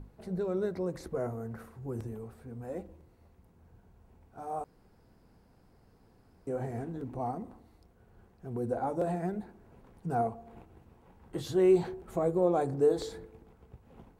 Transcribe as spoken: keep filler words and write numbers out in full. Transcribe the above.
To do a little experiment with you, if you may. Uh, your hand in palm, and with the other hand. Now, you see, if I go like this,